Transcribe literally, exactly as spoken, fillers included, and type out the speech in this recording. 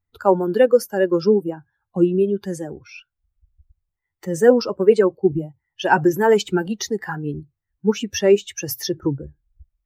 spotkał mądrego starego żółwia o imieniu Tezeusz. Tezeusz opowiedział Kubie, że aby znaleźć magiczny kamień, musi przejść przez trzy próby.